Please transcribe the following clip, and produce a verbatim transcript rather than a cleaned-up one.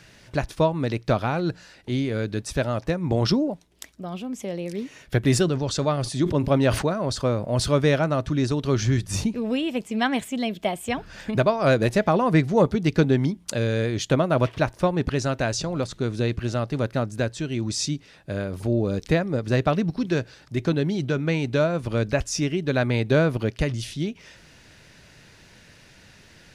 plateforme électorale et euh, de différents thèmes. Bonjour. Bonjour, M. O'Leary. Ça fait plaisir de vous recevoir en studio pour une première fois. On se, re, on se reverra dans tous les autres jeudis. Oui, effectivement. Merci de l'invitation. D'abord, euh, ben, tiens, parlons avec vous un peu d'économie. Euh, justement, dans votre plateforme et présentation, lorsque vous avez présenté votre candidature et aussi euh, vos euh, thèmes, vous avez parlé beaucoup de, d'économie et de main-d'œuvre, d'attirer de la main-d'œuvre qualifiée.